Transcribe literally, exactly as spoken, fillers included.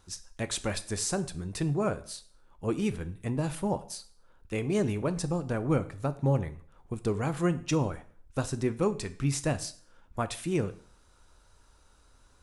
expressed this sentiment in words, or even in their thoughts. They merely went about their work that morning with the reverent joy that a devoted priestess might feel